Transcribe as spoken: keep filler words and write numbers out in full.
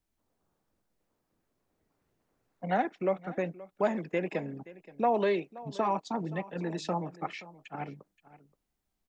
انا عارف اللي هو في فين واحد بتاعي كان. لا والله ايه، كان صاحب واحد صاحبي هناك قال لي لسه هو ما فتحش، مش عارف بقى.